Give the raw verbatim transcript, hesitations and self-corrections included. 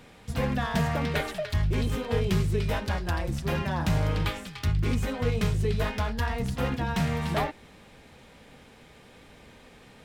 We're nice, come touch me. Easy, easy, and a nice, we're nice. Easy, easy, and a nice, we're nice. No.